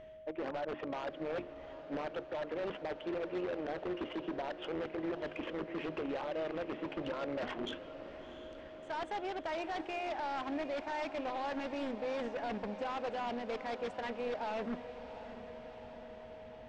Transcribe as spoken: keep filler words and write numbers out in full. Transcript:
है कि हमारे समाज में ना तो टॉलरेंस बाकी रह गई है, ना कोई किसी की बात सुनने के लिए बदकिस्मती से तैयार है और ना किसी की जान महफूज है। साथ साहब ये बताइएगा कि आ, हमने देखा है कि लाहौर में भी बेज जहाँ बजा हमने देखा है कि इस तरह की आ,